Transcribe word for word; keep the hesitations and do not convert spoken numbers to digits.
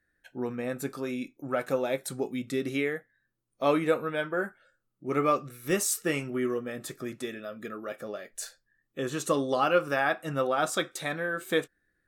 romantically recollect what we did here. Oh, you don't remember? What about this thing we romantically did and I'm going to recollect? It's just a lot of that in the last like ten or fifteen